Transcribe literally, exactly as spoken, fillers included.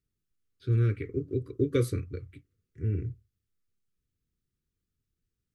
そうなんだっけ、お、おか、おかさんだっけ。うん。